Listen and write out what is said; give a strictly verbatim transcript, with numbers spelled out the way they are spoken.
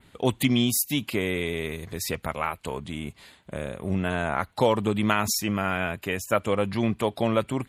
ottimisti che si è parlato di eh, un accordo di massima che è stato raggiunto con la Turchia.